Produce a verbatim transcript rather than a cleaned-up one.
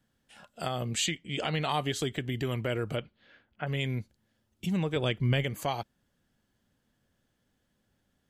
Um, she, I mean, obviously could be doing better, but I mean, even look at like Megan Fox.